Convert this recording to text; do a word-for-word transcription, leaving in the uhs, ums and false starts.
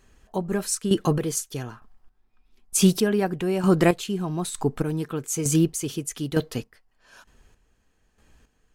Obrovský obrys těla. Cítil, jak do jeho dračího mozku pronikl cizí psychický dotyk.